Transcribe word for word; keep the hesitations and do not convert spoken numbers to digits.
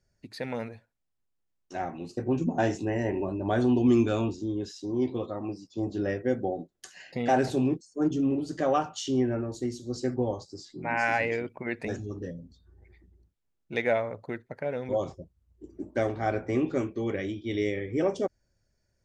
O que que você manda? Ah, a música é bom demais, né? Ainda mais um domingãozinho assim, colocar uma musiquinha de leve é bom. Sim, Cara, eu sou muito fã de música latina, não sei se você gosta, assim, desses ah, eu ritmos curto, mais hein? modernos. Legal, eu curto pra caramba. Gosta? Então, cara, tem um cantor aí que ele é relativamente